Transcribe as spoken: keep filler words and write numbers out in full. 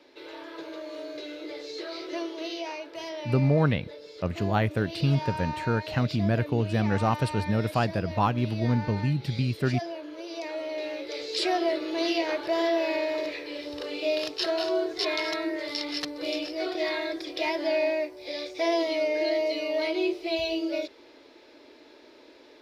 The morning of July thirteenth, the Ventura County Medical Examiner's Office was notified that a body of a woman believed to be thirty. Children, we are better. They go down, they go down together.